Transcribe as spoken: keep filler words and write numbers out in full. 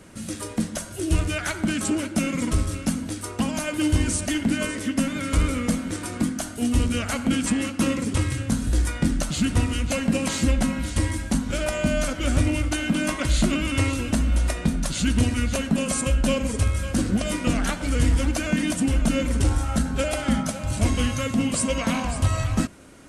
وانا عندي توتر الويسكي بدا يكمل وانا عندي توتر جيبوني بيضة الشم اه بهالوني نحشم جيبوني بيضة صدر وانا عقلي بدا يتوتر ايه خلينا البوس سبعة